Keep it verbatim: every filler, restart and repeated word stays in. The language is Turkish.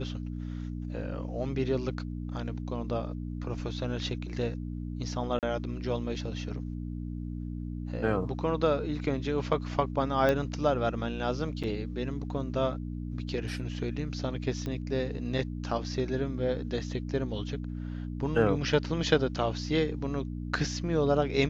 Ee, on bir yıllık hani bu konuda profesyonel şekilde insanlara yardımcı olmaya çalışıyorum. Ee, Eyvallah. bu konuda ilk önce ufak ufak bana ayrıntılar vermen lazım ki benim bu konuda bir kere şunu söyleyeyim, sana kesinlikle net tavsiyelerim ve desteklerim olacak. Bunun Eyvallah. yumuşatılmış adı tavsiye. Bunu kısmi olarak